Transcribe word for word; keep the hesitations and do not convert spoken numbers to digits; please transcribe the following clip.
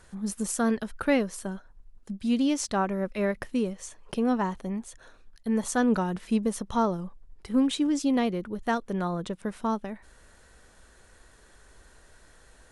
was the son of Creusa, the beauteous daughter of Erechtheus, king of Athens, and the sun god Phoebus Apollo, to whom she was united without the knowledge of her father.